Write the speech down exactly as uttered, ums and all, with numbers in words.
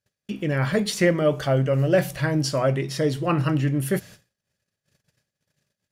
in our H T M L code on the left hand side it says one hundred fifty.